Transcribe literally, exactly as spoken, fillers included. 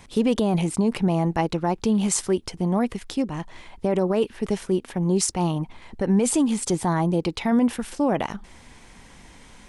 He began his new command by directing his fleet to the north of Cuba, there to wait for the fleet from New Spain, but missing his design, they determined for Florida.